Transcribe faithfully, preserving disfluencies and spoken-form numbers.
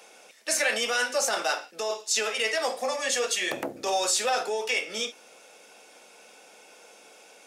ですからにばんとさんばんどっちを入れてもこの文章中動詞は合計に